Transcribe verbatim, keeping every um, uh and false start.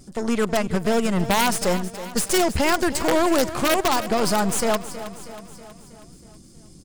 the Leader Bank Pavilion in Boston. The Steel Panther Tour with Crowbot goes on sale